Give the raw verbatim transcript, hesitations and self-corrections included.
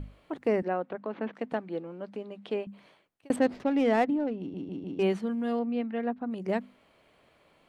porque la otra cosa es que también uno tiene que, que ser solidario y, y es un nuevo miembro de la familia,